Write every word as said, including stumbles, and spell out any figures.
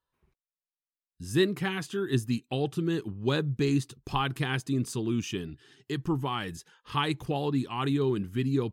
Zencastr is the ultimate web-based podcasting solution. It provides high-quality audio and video